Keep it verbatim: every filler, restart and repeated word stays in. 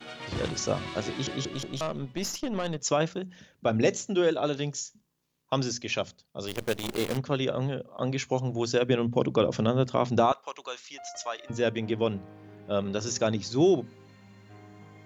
muss ich ehrlich sagen. Also ich, ich, ich, ich habe ein bisschen meine Zweifel. Beim letzten Duell allerdings haben sie es geschafft. Also ich habe ja die E M-Quali ange, angesprochen, wo Serbien und Portugal aufeinander trafen. Da hat Portugal vier zu zwei in Serbien gewonnen. Ähm, das ist gar nicht so